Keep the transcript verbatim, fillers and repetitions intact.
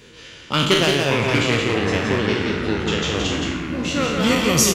Anche per la